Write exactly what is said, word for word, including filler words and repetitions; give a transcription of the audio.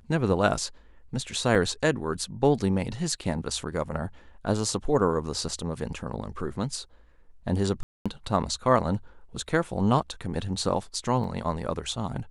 Nevertheless, Mister Cyrus Edwards boldly made his canvass for governor as a supporter of the system of internal improvements, and his opponent, Thomas Carlin, was careful not to commit himself strongly on the other side.